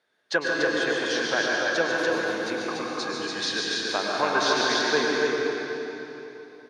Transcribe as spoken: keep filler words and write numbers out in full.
正正宣布失败，政府已经控制局势，反抗的士兵被